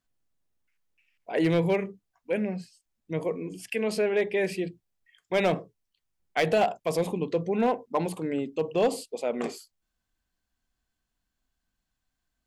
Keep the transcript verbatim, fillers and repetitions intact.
Ay, mejor, bueno, mejor, es que no sabré qué decir. Bueno, ahorita pasamos con tu top uno, vamos con mi top dos, o sea, mis